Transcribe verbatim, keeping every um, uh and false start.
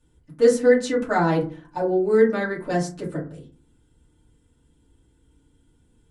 If this hurts your pride, I will word my request differently.